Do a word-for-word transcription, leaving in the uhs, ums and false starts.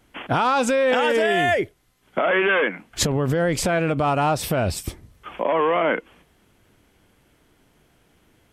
Ozzy! Ozzy! How you doing? So we're very excited about Ozzfest. All right.